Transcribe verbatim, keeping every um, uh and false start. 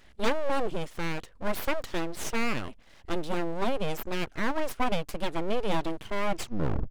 Young men, he thought, were sometimes shy, and young ladies not always ready to give immediate encouragement.